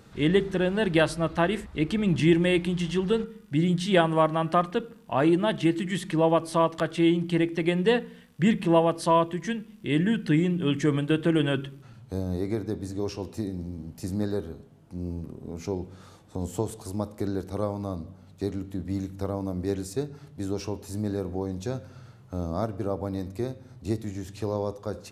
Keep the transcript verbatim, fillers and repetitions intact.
Электр энергиясына тариф эки миң жыйырма экинчи жылдын биринчи январынан тартып, айына жети жүз киловатт саатка чейин керектегенде бир киловатт саат үчүн элүү тыйын өлчөмүндө төлөнөт. Эгерде бизге ошол тизмелер ошол соц кызматкерлер тарабынан, жергиликтүү бийлик тарабынан берилсе, биз ошол тизмелер боюнча ар бир абонентке жети жүз киловаттка